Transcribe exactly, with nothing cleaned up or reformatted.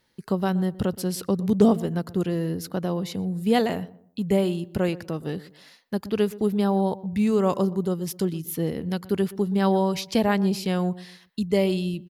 skomplikowany proces odbudowy, na który składało się wiele idei projektowych, na który wpływ miało Biuro Odbudowy Stolicy, na który wpływ miało ścieranie się idei